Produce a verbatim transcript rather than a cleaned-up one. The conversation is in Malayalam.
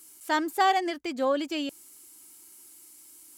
സംസാരം നിർത്തി ജോലി ചെയ്യ്.